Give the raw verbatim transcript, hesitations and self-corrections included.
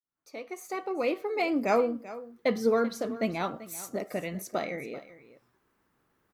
Take a step away from it and go absorb something else that could inspire you.